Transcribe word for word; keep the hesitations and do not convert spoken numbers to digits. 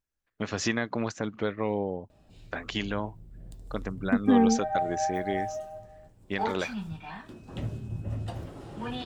Me fascina cómo está el perro tranquilo, contemplando los Ujú. atardeceres, bien relajado.